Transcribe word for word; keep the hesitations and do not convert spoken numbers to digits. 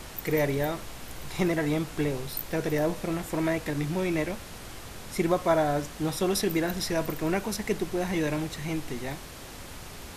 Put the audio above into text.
crearía, generaría empleos. Trataría de buscar una forma de que el mismo dinero sirva para no solo servir a la sociedad, porque una cosa es que tú puedas ayudar a mucha gente, ¿ya?